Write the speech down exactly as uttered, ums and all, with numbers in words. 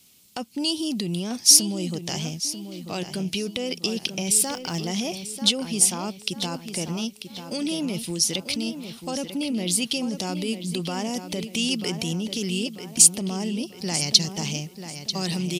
اپنی ہی دنیا سموئے ہوتا ہے، اور کمپیوٹر ایک ایسا آلہ ہے جو حساب کتاب کرنے، انہیں محفوظ رکھنے اور اپنی مرضی کے مطابق دوبارہ ترتیب دینے کے لیے استعمال میں لایا جاتا ہے۔ اور ہم